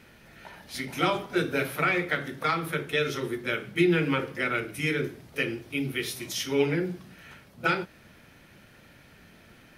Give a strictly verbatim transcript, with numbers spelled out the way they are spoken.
Sie glaubte, der freie Kapitalverkehr sowie der Binnenmarkt garantierenden Investitionen, dann